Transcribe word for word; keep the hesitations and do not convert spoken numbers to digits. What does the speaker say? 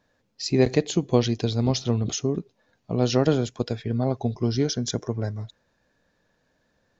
Si d'aquest supòsit es demostra un absurd, aleshores es pot afirmar la conclusió sense problemes.